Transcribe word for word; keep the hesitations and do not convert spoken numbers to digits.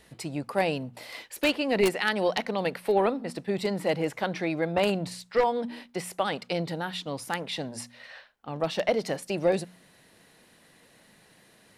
to Ukraine. Speaking at his annual economic forum, Mister Putin said his country remained strong despite international sanctions. Our Russia editor, Steve Rosen.